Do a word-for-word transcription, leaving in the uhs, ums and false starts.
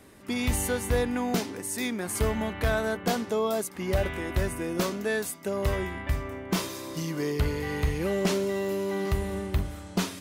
Pisos de nubes y me asomo cada tanto a espiarte desde donde estoy. Y veo